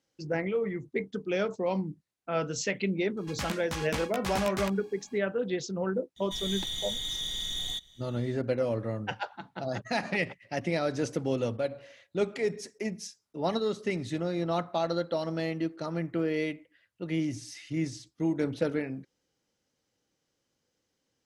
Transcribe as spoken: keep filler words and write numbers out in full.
Bangalore. You've picked a player from uh, the second game from the Sunrisers Hyderabad. One all-rounder picks the other. Jason Holder, thoughts on his performance? No, no, he's a better all-rounder. uh, I think I was just a bowler. But look, it's it's one of those things, you know, you're not part of the tournament, you come into it. Look, he's he's proved himself in